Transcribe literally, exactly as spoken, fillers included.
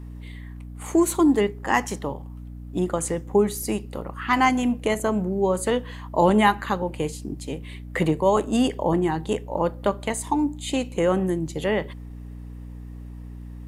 후손들까지도 이것을 볼 수 있도록 하나님께서 무엇을 언약하고 계신지, 그리고 이 언약이 어떻게 성취되었는지를